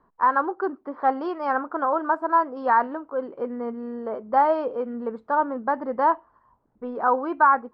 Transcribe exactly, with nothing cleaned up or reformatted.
انا ممكن تخليني يعني ممكن اقول مثلا يعلمكم ال- ان ال- ده اللي بيشتغل من بدري ده بيقويه بعد